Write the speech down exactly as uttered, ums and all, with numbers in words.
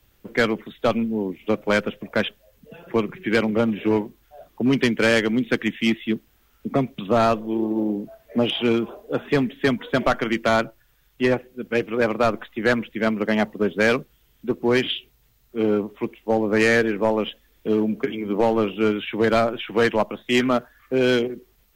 Quero felicitar os atletas porque acho que, foram, que fizeram um grande jogo, com muita entrega, muito sacrifício, um campo pesado, mas uh, sempre, sempre, sempre a acreditar. E é, é, é verdade que estivemos, estivemos a ganhar por dois a zero, depois uh, frutos de bolas aéreas, bolas, uh, um bocadinho de bolas uh, chuveira, chuveiro lá para cima, uh,